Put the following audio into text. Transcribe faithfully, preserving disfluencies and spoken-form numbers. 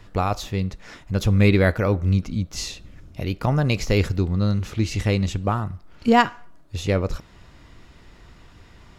plaatsvindt. En dat zo'n medewerker ook niet iets... Ja, die kan daar niks tegen doen, want dan verliest diegene zijn baan. Ja. Dus ja, wat...